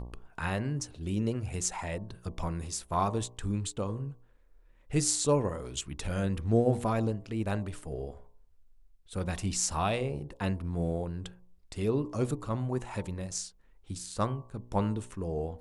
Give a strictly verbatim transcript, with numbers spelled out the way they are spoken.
and, leaning his head upon his father's tombstone, his sorrows returned more violently than before, so that he sighed and mourned, till, overcome with heaviness, he sunk upon the floor